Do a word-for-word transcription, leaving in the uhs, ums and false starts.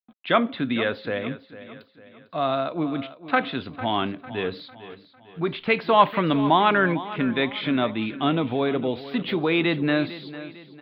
jump to the essay, uh, which touches upon this, which takes off from the modern conviction of the unavoidable situatedness